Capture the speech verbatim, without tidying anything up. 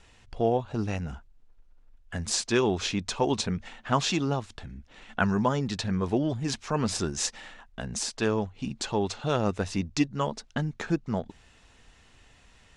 Poor Helena! And still she told him how she loved him, and reminded him of all his promises, and still he told her that he did not and could not.